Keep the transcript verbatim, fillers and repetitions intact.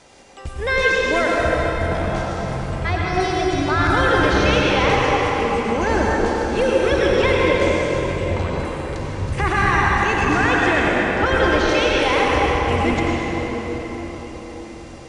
Nice work! I believe it's my turn to shake that. It's work. You really get this. Haha, it's my turn. Go to the shake that. Is it?